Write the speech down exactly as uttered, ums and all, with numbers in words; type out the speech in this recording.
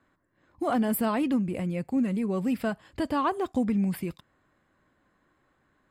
وأنا سعيد بأن يكون لي وظيفة تتعلق بالموسيقى.